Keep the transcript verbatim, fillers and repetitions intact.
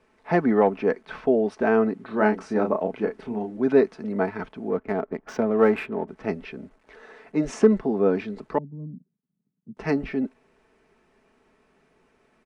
Heavier object falls down, it drags the other object along with it, and you may have to work out the acceleration or the tension. In simple versions of the problem, the tension